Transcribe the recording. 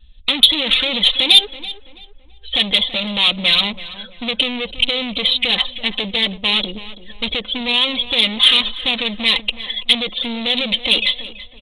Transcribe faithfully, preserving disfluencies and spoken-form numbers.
Aren't you afraid of spinning? Said the same mob now, looking with pained distress at the dead body, with its long, thin, half-severed neck, and its livid face,